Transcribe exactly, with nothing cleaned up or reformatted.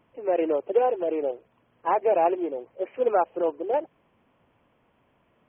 መሪ ነው፣ ትዳር መሪ ነው፣ ሀገር አልሚ ነው። እሱን ማፍነውብናል።